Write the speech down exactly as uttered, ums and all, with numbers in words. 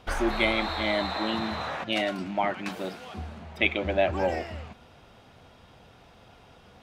the game and bring in Martin to take over that role.